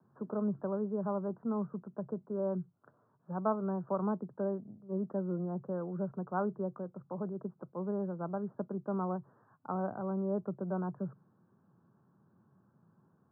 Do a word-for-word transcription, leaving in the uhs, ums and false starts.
súkromných televíziách, ale väčšinou sú to také tie zábavné formáty, ktoré nevykazujú nejaké úžasné kvality, ako je to v pohode, keď si to pozrieš a zabavíš sa pri tom, ale, ale, ale nie je to teda na čo